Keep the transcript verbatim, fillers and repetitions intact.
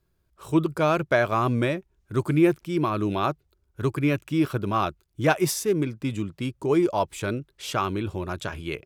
خودکار پیغام میں رکنیت کی معلومات، رکنیت کی خدمات یا اس سے ملتی جلتی کوئی آپشن شامل ہونا چاہئے۔